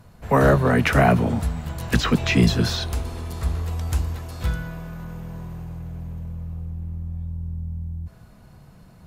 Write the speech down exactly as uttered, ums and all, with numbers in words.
Wherever I travel, it's with Jesus.